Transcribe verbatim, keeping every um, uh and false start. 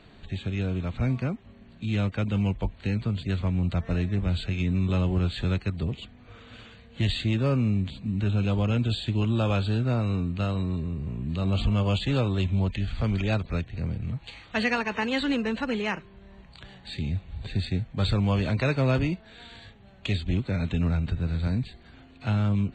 pastisseria de Vilafranca, i al cap de molt poc temps doncs, ja es va muntar per ell i va seguint l'elaboració d'aquest dolç. I així, doncs, des de llavors ha sigut la base del, del, del nostre negoci, del leitmotiv familiar, pràcticament, no? Vaja, que la Catània és un invent familiar. Sí, sí, sí, va ser el meu avi. Encara que l'avi, que és viu, que ara té noranta-tres anys, um,